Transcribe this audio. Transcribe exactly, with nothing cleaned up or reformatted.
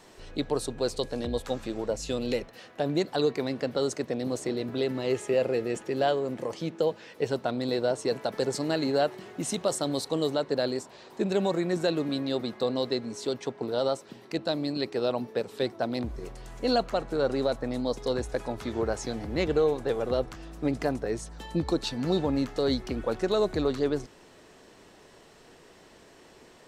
Y por supuesto tenemos configuración L E D. También algo que me ha encantado es que tenemos el emblema S R de este lado en rojito. Eso también le da cierta personalidad. Y si pasamos con los laterales, tendremos rines de aluminio bitono de dieciocho pulgadas que también le quedaron perfectamente. En la parte de arriba tenemos toda esta configuración en negro. De verdad me encanta, es un coche muy bonito y que en cualquier lado que lo lleves